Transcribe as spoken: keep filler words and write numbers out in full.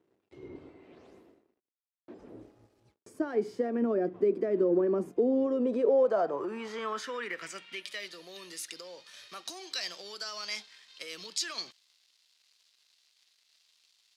さあいち試合目の方やっていきたいと思います。オール右オーダーの初陣を勝利で飾っていきたいと思うんですけど、まあ、今回のオーダーはね、えー、もちろん